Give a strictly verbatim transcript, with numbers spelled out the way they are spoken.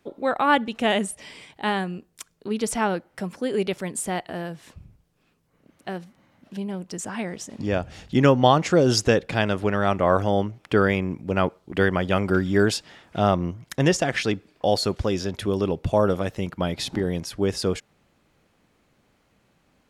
we're odd because um, we just have a completely different set of of you know desires. And yeah, you know mantras that kind of went around our home during when I during my younger years, um, and this actually also plays into a little part of I think my experience with social.